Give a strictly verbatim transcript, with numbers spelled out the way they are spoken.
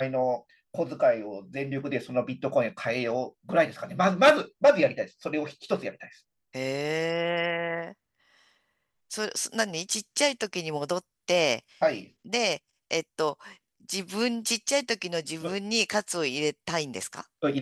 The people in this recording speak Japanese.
の小遣いを全力でそのビットコインを変えようぐらいですかね。まず、まず、まずやりたいです。それを一つやりたいです。へえ。それ、そ何ちっちゃい時に戻って、はい。で、えっと、自分、ちっちゃい時の自分に喝を入れたいんですか？入